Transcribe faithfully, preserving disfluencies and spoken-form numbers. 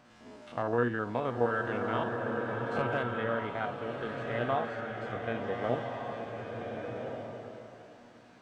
are where your motherboard are going to mount. Sometimes they already have built-in standoffs, sometimes they don't.